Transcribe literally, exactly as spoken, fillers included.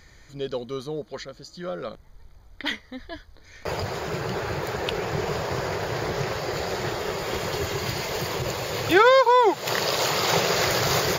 Venez dans deux ans au prochain festival. Youhou!